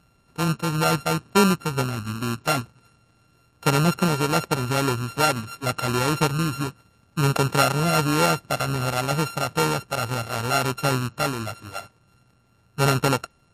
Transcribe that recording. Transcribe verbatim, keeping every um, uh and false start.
puntos wifi públicos de Medellín y Cali. Queremos conocer la experiencia de los usuarios, la calidad del servicio y encontrar nuevas ideas para mejorar las estrategias para cerrar la brecha digital en la ciudad. Durante la